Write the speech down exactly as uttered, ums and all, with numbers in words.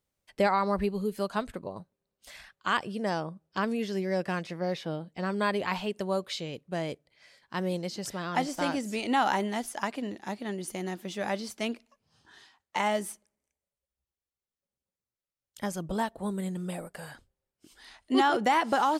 there are more people who feel comfortable. I, you know, I'm usually real controversial, and I'm not. I hate the woke shit, but I mean, it's just my honest I just thoughts. think it's being no, and that's I can I can understand that for sure. I just think as as a black woman in America, no, that, but also